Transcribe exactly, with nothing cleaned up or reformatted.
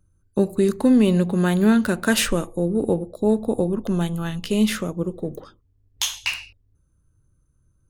Okwikumi nikumanywa nka kashwa obu obukooko oburukumanywa nk'enshwa burikugwa.